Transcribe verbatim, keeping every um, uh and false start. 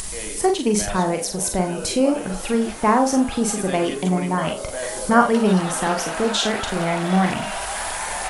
Such of these pirates will spend two or three thousand pieces of eight in a night, not leaving themselves a good shirt to wear in the morning.